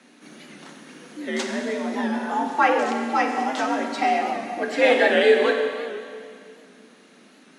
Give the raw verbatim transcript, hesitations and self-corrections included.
你睇俾我聽下。我揮揮我走去車我。我車就你，我。